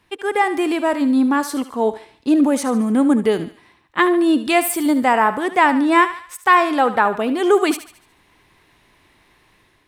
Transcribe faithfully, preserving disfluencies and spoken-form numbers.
बे गोदान देलिभारिनि मासुलखौ इनभ'इसआव नुनो मोनदों। आंनि गेस सिलिन्डाराबो दानिया स्टाइलआव दावबायनो लुबै